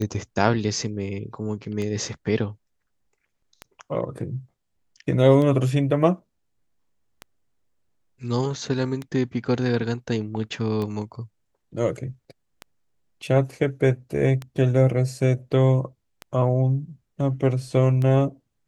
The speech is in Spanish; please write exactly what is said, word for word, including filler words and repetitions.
detestable, se me, como que me desespero. Ok. ¿Tiene algún otro síntoma? No solamente picor de garganta y mucho moco. Ok. ChatGPT que le receto a una persona